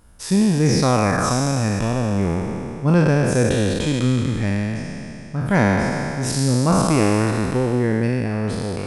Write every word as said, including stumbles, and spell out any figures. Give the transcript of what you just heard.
Soon as they saw that Simon had brought a mule, one of them said to his two boon companions, "My friends, this mule must be ours before we are many hours older."